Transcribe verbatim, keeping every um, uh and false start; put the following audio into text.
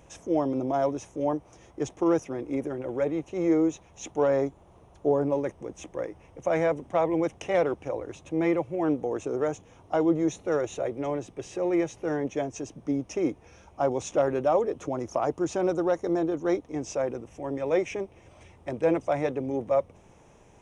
form, in the mildest form, is perithrin, either in a ready-to-use spray or in a liquid spray. If I have a problem with caterpillars, tomato hornborers, or the rest, I will use Thuricide, known as Bacillus thuringiensis B T. I will start it out at twenty-five percent of the recommended rate inside of the formulation, and then if I had to move up